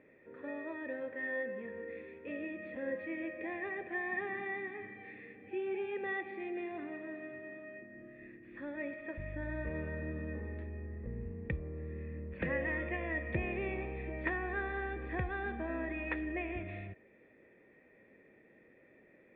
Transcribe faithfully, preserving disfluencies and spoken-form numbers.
걸어가며 잊혀질까봐 비리 맞으며 서 있었어. 차갑게 젖어버린 내